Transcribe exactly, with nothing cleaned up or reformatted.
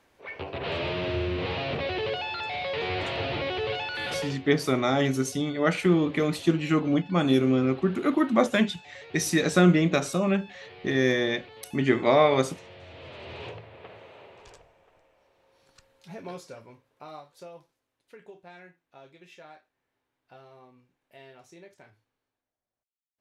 Esses personagens, assim, eu acho que é um estilo de jogo muito maneiro, mano. Eu curto, eu curto bastante esse, essa ambientação, né? É, medieval, essa... I hit most of them. Uh, so, pretty cool pattern. Uh, give it a shot. Um, and I'll see you next time.